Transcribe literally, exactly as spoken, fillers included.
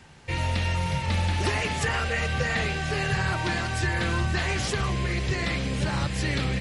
They tell me things that I will do. They show me things I'll do.